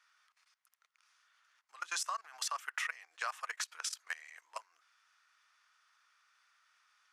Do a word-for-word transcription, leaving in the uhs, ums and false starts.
बलूचिस्तान में मुसाफिर train Jafar express में बम